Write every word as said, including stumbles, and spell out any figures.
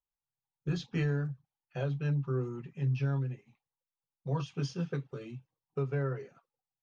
This beer has been brewed in Germany, more specifically Bavaria.